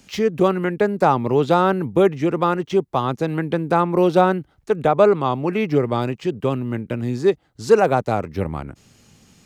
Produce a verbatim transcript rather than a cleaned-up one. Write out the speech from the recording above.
چھِ دۄن منٹَن تام روزان، بٔڑۍ جُرمانہٕ چھِ پانژن منٹَن تام روزان، تہٕ ڈبل معموٗلی جُرمانہٕ چھِ دۄن منٹَن ہٕنٛز زٕ لگاتار جُرمانہٕ۔